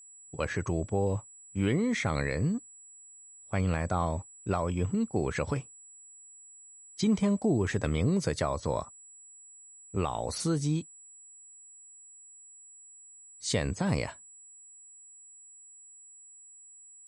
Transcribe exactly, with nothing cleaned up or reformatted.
我是主播云上人，欢迎来到老云故事会。今天故事的名字叫做老司机。现在呀，